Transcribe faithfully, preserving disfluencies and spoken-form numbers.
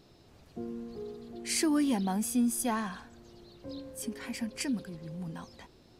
是我眼盲心瞎，竟看上这么个榆木脑袋。